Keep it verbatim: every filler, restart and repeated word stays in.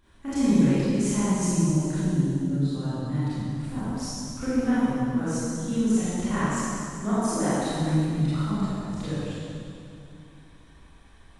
At any rate, his hands seemed more clean than those of either Manton or Phelps. Pretty metal was he was at a task not so apt to bring him into contact with dirt.